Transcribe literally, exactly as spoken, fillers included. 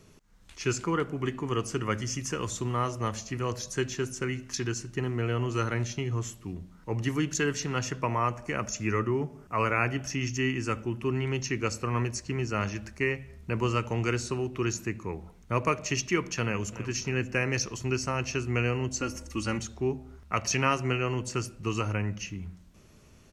Českou republiku v roce dva tisíce osmnáct navštívilo třicet šest celá tři milionu zahraničních hostů. Obdivují především naše památky a přírodu, ale rádi přijíždějí i za kulturními či gastronomickými zážitky nebo za kongresovou turistikou. Naopak čeští občané uskutečnili téměř osmdesát šest milionů cest v tuzemsku a třináct milionů cest do zahraničí.